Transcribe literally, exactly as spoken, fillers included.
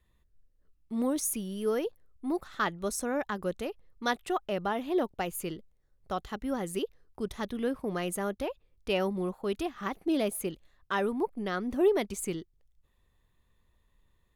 মোৰ চি ই অ ই মোক সাত বছৰৰ আগতে মাত্ৰ এবাৰহে লগ পাইছিল তথাপিও আজি কোঠাটোলৈ সোমাই যাওঁতে তেওঁ মোৰ সৈতে হাত মিলাইছিল আৰু মোক নাম ধৰি মাতিছিল।